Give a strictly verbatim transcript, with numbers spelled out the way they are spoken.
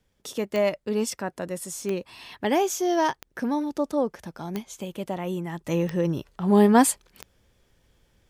聞けて嬉しかったですし、まあ、来週は熊本トークとかをねしていけたらいいなというふうに思います。